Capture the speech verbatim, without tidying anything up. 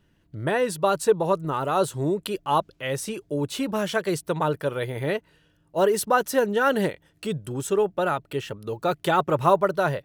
मैं इस बात से बहुत नाराज़ हूँ कि आप ऐसी ओछी भाषा का इस्तेमाल कर रहे हैं और इस बात से अनजान हैं कि दूसरों पर आपके शब्दों का क्या प्रभाव पड़ता है।